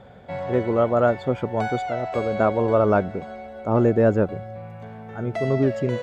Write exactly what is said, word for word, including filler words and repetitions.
Regular ভাড়া ছয়শো পঞ্চাশ টাকা, তবে ডাবল ভাড়া লাগবে, তাহলে দেওয়া যাবে। আমি কোনো কিছু চিন্তা